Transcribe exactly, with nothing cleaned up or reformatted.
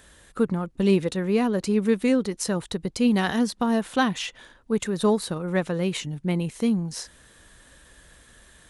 Could not believe it a reality revealed itself to Bettina as by a flash, which was also a revelation of many things.